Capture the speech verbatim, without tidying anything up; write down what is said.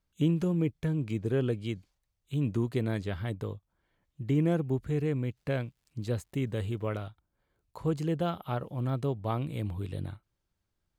ᱤᱧ ᱫᱚ ᱢᱤᱫᱴᱟᱝ ᱜᱤᱫᱽᱨᱟᱹ ᱞᱟᱹᱜᱤᱫ ᱤᱧ ᱫᱩᱠ ᱮᱱᱟ ᱡᱟᱦᱟᱸᱭ ᱫᱚ ᱰᱤᱱᱟᱨ ᱵᱩᱯᱷᱮ ᱨᱮ ᱢᱤᱫᱴᱟᱝ ᱡᱟᱹᱥᱛᱤ ᱫᱟᱦᱤ ᱵᱷᱟᱲᱟ ᱠᱷᱚᱡ ᱞᱮᱫᱟ ᱟᱨ ᱚᱱᱟ ᱫᱚ ᱵᱟᱝ ᱮᱢ ᱦᱩᱭ ᱞᱮᱱᱟ ᱾